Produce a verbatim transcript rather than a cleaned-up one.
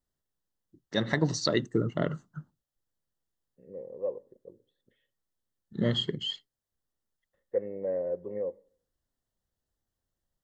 كان حاجة في الصعيد كده مش عارف. آه، غلط يلا. ماشي ماشي. كان آه، دمياط.